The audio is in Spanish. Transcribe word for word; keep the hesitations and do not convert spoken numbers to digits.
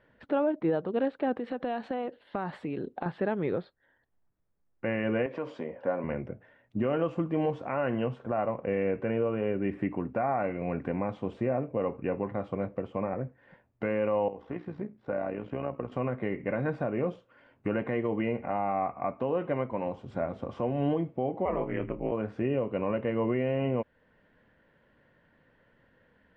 Extrovertida, ¿tú crees que a ti se te hace fácil hacer amigos? Eh, de hecho, sí, realmente. Yo en los últimos años, claro, eh, he tenido de, dificultad con el tema social, pero ya por razones personales. Pero sí, sí, sí. O sea, yo soy una persona que, gracias a Dios, yo le caigo bien a, a todo el que me conoce. O sea, so- son muy pocos a lo que yo te puedo decir, o que no le caigo bien,